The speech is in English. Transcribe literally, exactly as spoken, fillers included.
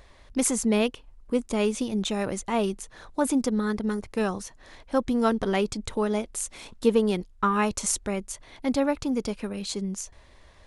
Missus Meg, with Daisy and Joe as aides, was in demand among the girls, helping on belated toilets, giving an eye to spreads, and directing the decorations.